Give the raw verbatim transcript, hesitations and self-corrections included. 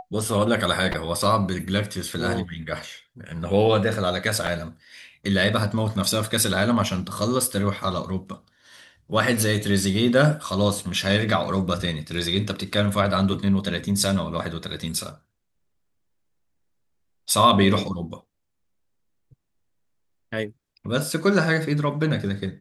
بص هقول لك على حاجه، هو صعب جلاكتيوس في الاهلي ما ينجحش لان هو داخل على كاس عالم. اللعيبه هتموت نفسها في كاس العالم عشان تخلص تروح على اوروبا. واحد زي تريزيجيه ده خلاص مش هيرجع اوروبا تاني. تريزيجيه انت بتتكلم في واحد عنده اتنين وتلاتين سنه ولا واحد وتلاتين سنه، صعب يروح اوروبا. ايوه. بس كل حاجه في ايد ربنا كده كده.